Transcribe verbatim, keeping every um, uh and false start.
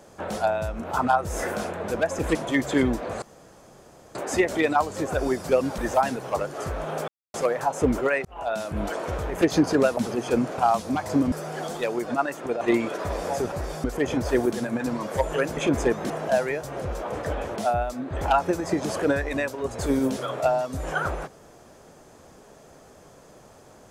um, and has domestic due to C F D analysis that we've done to design the product. So it has some great um, efficiency level composition, have maximum, yeah, we've managed with the sort of efficiency within a minimum footprint efficiency area. Um, and I think this is just going to enable us to um,